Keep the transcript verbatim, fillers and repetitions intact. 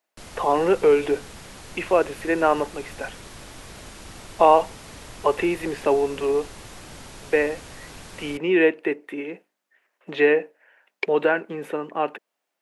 Tanrı öldü ifadesiyle ne anlatmak ister? A. Ateizmi savunduğu, B. Dini reddettiği, C. Modern insanın artık